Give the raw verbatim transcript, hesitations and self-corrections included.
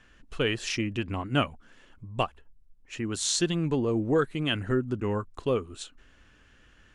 place she did not know, but she was sitting below working and heard the door close.